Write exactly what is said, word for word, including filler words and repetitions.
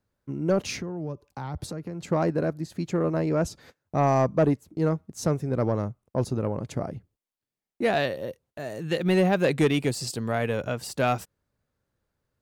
I'm not sure what apps I can try that have this feature on iOS, uh, but it's you know it's something that I wanna also that I wanna try. Yeah, uh, th- I mean they have that good ecosystem, right, of, of stuff.